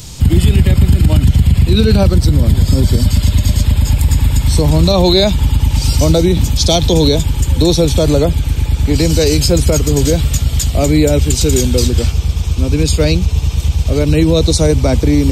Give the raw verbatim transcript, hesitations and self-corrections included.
Usually it happens in one. Usually it happens in one. Yes. Okay. So Honda हो गया, Honda भी start तो हो गया, दो सेल्फ स्टार्ट लगा, K T M का एक सेल्फ स्टार्ट पे हो गया, अभी यार फिर से B M W का, nothing is trying, अगर नहीं हुआ तो शायद बैटरी